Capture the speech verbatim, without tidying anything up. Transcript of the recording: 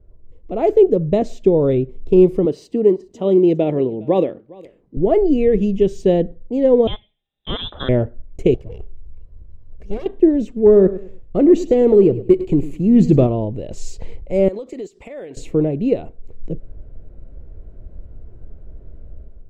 But I think the best story came from a student telling me about her little brother. One year he just said, you know what, there, take me. The actors were understandably a bit confused about all this and looked at his parents for an idea. The